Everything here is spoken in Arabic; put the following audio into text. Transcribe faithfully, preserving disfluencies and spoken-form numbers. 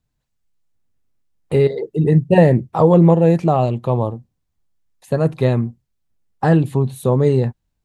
إيه الإنسان أول مرة يطلع على القمر في سنة كام؟ ألف وتسعمية